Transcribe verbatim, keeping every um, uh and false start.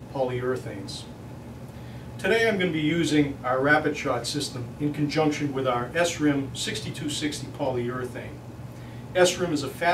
polyurethanes. Today I'm going to be using our Rapid Shot system in conjunction with our S R I M sixty-two sixty polyurethane. S R I M is a fast